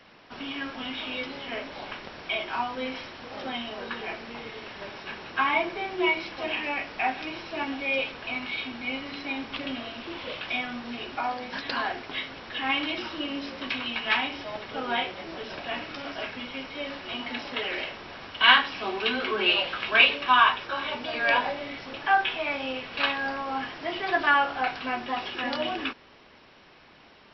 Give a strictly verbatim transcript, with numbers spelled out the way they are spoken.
her when she is hurt, and always playing with her. I've been nice to her every Sunday, and she did the same to me, and we always hug. Kindness means to be nice, polite, respectful, appreciative, and considerate. Absolutely. Great thoughts. Go ahead, Kira. Okay, so this is about uh, my best friend.